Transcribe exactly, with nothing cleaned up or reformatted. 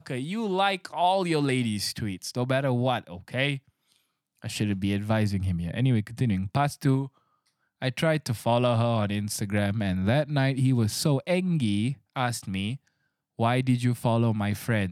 Okay, you like all your ladies' tweets, no matter what, okay? I shouldn't be advising him here. Anyway, continuing. Past two, I tried to follow her on Instagram, and that night he was so angry, asked me, why did you follow my friend?